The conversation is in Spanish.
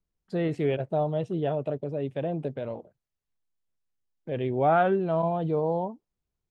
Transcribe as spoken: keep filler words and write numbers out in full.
Sí, si hubiera estado Messi ya es otra cosa diferente, pero, pero igual no, yo.